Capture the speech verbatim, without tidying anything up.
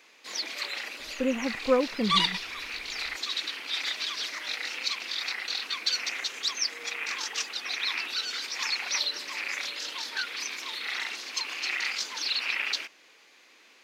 But it had broken him.